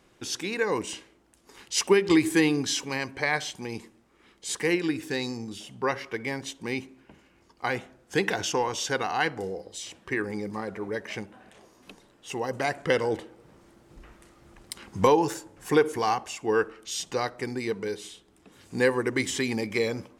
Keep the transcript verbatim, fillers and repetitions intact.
Mosquitoes. Squiggly things swam past me. Scaly things brushed against me. I think I saw a set of eyeballs peering in my direction. So I backpedaled. Both flip-flops were stuck in the abyss, never to be seen again.